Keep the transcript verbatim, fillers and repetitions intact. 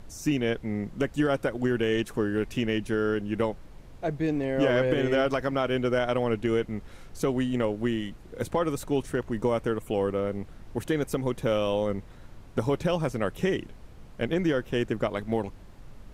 seen it, and like you're at that weird age where you're a teenager and you don't. I've been there. Yeah, already. I've been there. Like I'm not into that. I don't want to do it. And so we, you know, we as part of the school trip, we go out there to Florida, and we're staying at some hotel, and the hotel has an arcade, and in the arcade they've got like Mortal